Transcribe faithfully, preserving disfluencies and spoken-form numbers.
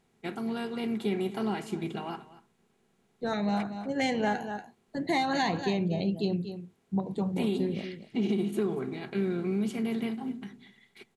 ก็ต้องเลิกเล่นเกมนี้ตลอดชีวิตแล้วอะยอมละไม่เล่นละมันแพ้มาหลายเกมเนี่ยไอเกมบอกจงบอกสี่ชื่อสี่ศูนย์เนี่ยเออไม่ใช่เล่นเล่นแล้วนะ